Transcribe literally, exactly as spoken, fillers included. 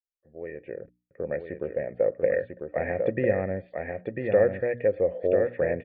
Voyager. For my super fans out there, I have to be honest, I have to be Star Trek as a whole franchise